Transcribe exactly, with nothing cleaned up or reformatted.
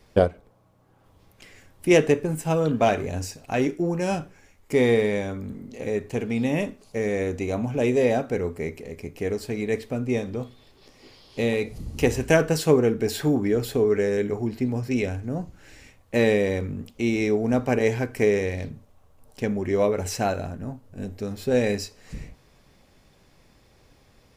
Claro. Fíjate, he pensado en varias. Hay una que mm, eh, terminé, eh, digamos, la idea, pero que, que- que quiero seguir expandiendo, eh, que se trata sobre el Vesubio, sobre los últimos días, ¿no? Eh, y una pareja que, que murió abrazada, ¿no? Entonces,